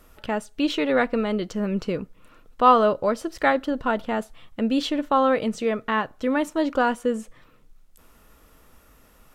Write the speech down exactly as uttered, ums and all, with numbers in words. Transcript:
podcast, be sure to recommend it to them too. Follow or subscribe to the podcast, and be sure to follow our Instagram at Through My Smudge Glasses.